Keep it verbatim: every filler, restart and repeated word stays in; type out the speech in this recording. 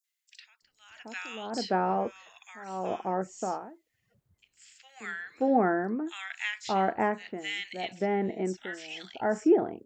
talked a lot about how our thoughts inform our actions that then influence our feelings.